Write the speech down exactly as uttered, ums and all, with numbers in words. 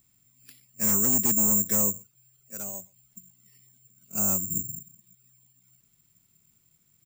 and I really didn't want to go at all. Um,